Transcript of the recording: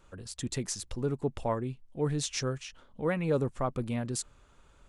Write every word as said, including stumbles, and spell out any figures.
artist who takes his political party or his church or any other propagandist